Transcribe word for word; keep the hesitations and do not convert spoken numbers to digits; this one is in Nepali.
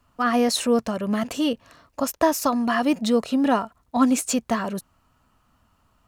आय स्रोतहरूमाथि कस्ता सम्भावित जोखिम र अनिश्चितताहरू!